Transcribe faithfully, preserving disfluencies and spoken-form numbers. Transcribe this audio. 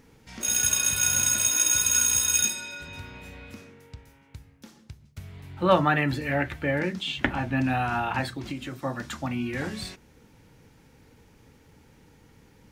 Hello, my name is Eric Berridge. I've been a high school teacher for over twenty years.